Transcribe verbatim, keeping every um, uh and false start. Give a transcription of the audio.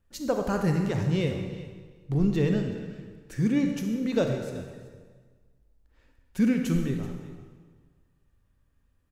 친다고 다 되는 게 아니에요. 문제는 들을 준비가 돼 있어야 돼요. 들을 준비가.